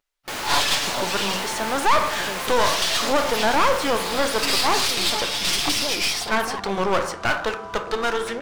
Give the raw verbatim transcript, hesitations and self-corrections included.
Повернутися назад, то квоти на радіо були запроваджені ще в дві тисячі шістнадцятому році. Так? Тобто ми розуміємо,